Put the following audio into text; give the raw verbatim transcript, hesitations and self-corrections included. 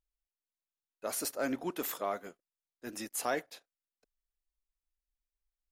Das ist eine gute Frage, denn sie zeigt,